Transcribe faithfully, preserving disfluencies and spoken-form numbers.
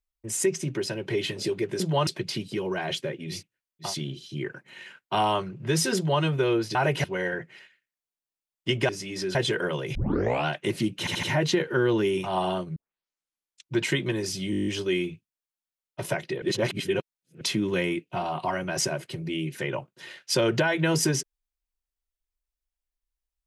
In sixty percent of patients, you'll get this one petechial rash that you see here. Um, this is one of those where you got diseases, catch it early. Uh, if you catch it early, um, the treatment is usually effective. If too late, uh, R M S F can be fatal. So diagnosis